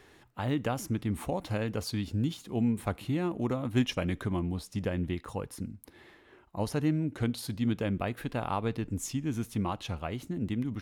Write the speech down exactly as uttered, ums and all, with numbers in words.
All das mit dem Vorteil, dass du dich nicht um Verkehr oder Wildschweine kümmern musst, die deinen Weg kreuzen. Außerdem könntest du die mit deinem Bikefitter erarbeiteten Ziele systematisch erreichen, indem du